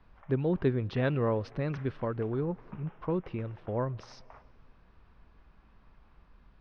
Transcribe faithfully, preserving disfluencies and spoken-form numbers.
The motive in general stands before the will in protean forms.